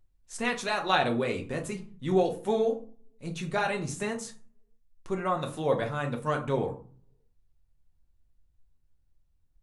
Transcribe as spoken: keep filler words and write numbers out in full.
Snatch that light away, Betsy, you old fool. Ain't you got any sense? Put it on the floor behind the front door.